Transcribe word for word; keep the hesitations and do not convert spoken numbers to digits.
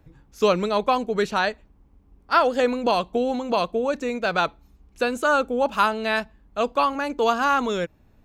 ส่วนมึงเอากล้องกูไปใช้อ้าวโอเคมึงบอกกูมึงบอกกูว่าจริงแต่แบบเซนเซอร์กูก็พังไงแล้วกล้องแม่งตัวห้าหมื่น